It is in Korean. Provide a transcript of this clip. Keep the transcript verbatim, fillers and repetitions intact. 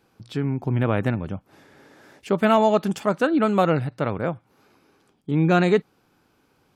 좀 고민해 봐야 되는 거죠. 쇼펜하우어 같은 철학자는 이런 말을 했더라 그래요. 인간에게